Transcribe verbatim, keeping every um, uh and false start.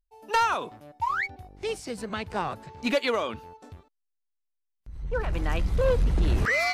No! This isn't my card. You get your own. You have a nice place here.